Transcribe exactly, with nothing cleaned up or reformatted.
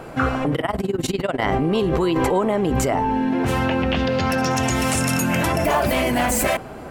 Ràdio Girona, mil vuit, ona mitja. Cadena set.